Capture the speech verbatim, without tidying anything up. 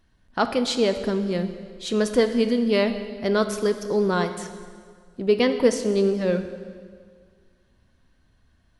How can she have come here? She must have hidden here and not slept all night. He began questioning her.